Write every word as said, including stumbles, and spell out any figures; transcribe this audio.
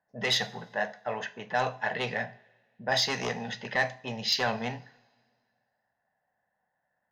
d'ésser portat a l'hospital a Riga, va ser diagnosticat inicialment